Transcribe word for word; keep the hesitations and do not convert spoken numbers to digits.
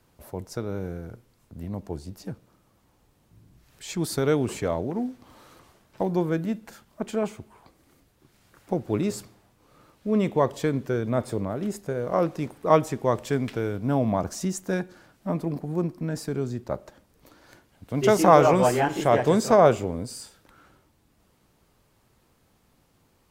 Forțele din opoziție și U S R-ul și AUR-ul au dovedit același lucru. Populism, unii cu accente naționaliste, alții, alții cu accente neomarxiste, într-un cuvânt, neseriozitate. Atunci s-a ajuns, și atunci s-a ajuns